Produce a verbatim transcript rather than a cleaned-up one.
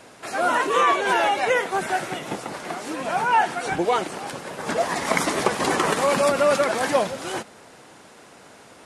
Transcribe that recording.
Буквально. Давай, давай, давай, давай, кладем.